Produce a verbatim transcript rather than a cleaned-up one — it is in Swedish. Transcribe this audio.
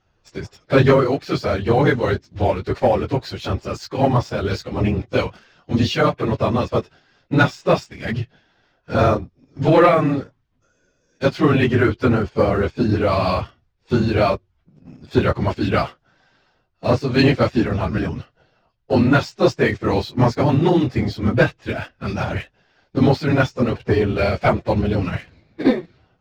Jag är också så här, jag har ju varit valet och kvalet också, känt så här, ska man sälja, ska man inte? Och om vi köper något annat, för att nästa steg, eh, våran, jag tror den ligger ute nu för fyra komma fyra. Alltså vi är ungefär fyra komma fem miljoner. Om nästa steg för oss, man ska ha någonting som är bättre än det här, då måste du nästan upp till femton miljoner. Mm.